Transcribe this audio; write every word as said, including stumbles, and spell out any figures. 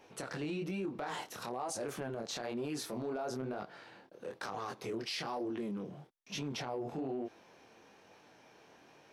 تقليدي وبحت، خلاص عرفنا انه تشاينيز فمو لازم انه كاراتي وتشاولين وجين تشاو هو